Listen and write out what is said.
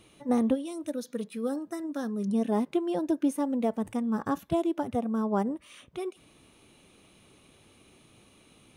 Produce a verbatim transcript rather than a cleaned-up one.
Nando yang terus berjuang tanpa menyerah demi untuk bisa mendapatkan maaf dari Pak Darmawan dan